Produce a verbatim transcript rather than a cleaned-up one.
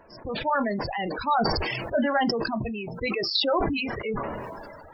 performance and cost. So the rental company's biggest showpiece is